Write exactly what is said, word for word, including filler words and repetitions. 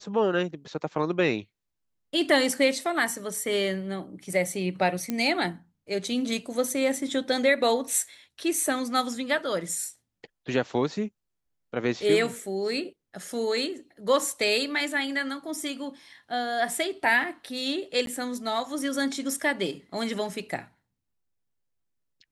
Isso é bom, né? A pessoa tá falando bem. Então, isso que eu ia te falar. Se você não quisesse ir para o cinema, eu te indico você assistir o Thunderbolts, que são os Novos Vingadores. Tu já fosse pra ver esse Eu filme? fui, fui, gostei, mas ainda não consigo ah, aceitar que eles são os novos e os antigos cadê? Onde vão ficar?